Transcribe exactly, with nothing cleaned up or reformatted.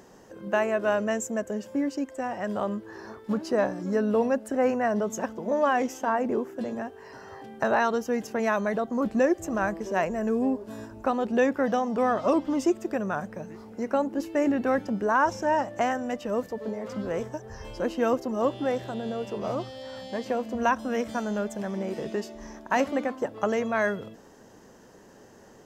Wij hebben mensen met een respierziekte en dan moet je je longen trainen en dat is echt onwijs saai, die oefeningen. En wij hadden zoiets van, ja, maar dat moet leuk te maken zijn. En hoe kan het leuker dan door ook muziek te kunnen maken? Je kan het bespelen door te blazen en met je hoofd op en neer te bewegen. Dus als je je hoofd omhoog beweegt, gaan de noten omhoog. En als je hoofd omlaag beweegt, gaan de noten naar beneden. Dus eigenlijk heb je alleen maar